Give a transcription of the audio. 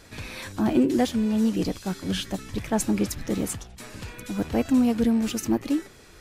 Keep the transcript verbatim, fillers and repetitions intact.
И даже меня не верят, как вы же так прекрасно говорите по-турецки. Вот, поэтому я говорю мужу: смотри,